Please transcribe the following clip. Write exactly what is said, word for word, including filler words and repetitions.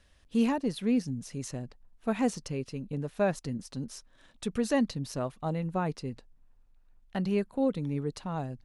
He had his reasons, he said, for hesitating in the first instance to present himself uninvited, and he accordingly retired.